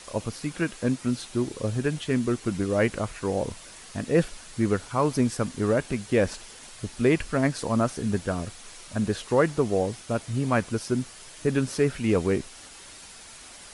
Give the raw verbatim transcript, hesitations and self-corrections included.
of a secret entrance to a hidden chamber could be right after all, and if we were housing some erratic guest who played pranks on us in the dark and destroyed the walls, that he might listen hidden safely away.